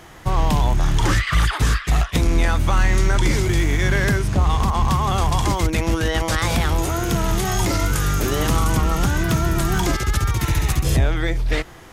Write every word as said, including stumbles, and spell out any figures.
Oh, and you find the beauty it is called. Everything